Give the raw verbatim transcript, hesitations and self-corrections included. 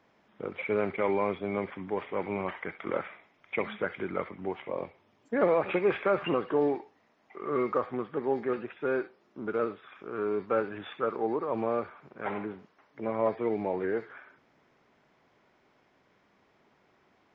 Düşünürəm ki, Allahın iznindən futbolçular bunu haqq etdilər. Çox istəklidirlər futbolçuları. Yox, açığı istərsiniz, qol qapımızda qol gördükcə biraz e, bəzi hisslər olur, amma yəni biz buna hazır olmalıyıq.